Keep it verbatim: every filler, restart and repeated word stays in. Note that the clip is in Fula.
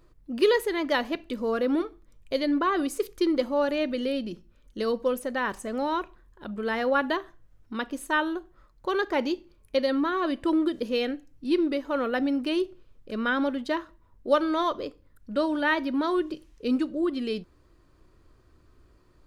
gila Sénégal heɓti hoore mum eɗen mbawi siftinde hooreɓe leydi Léopold Sédar Senghor, Abdoulaye Wade, Macky Sall, kono kadi eɗen mbawi tongude hen yimɓe hono Lamine Gueye e Mamadou Dia wonnoɓe dowlaji mawdi e juɓuuji leydi